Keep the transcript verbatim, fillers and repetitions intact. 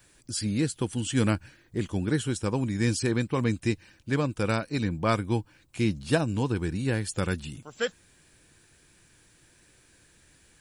Si esto funciona, el Congreso estadounidense eventualmente levantará el embargo que ya no debería estar allí.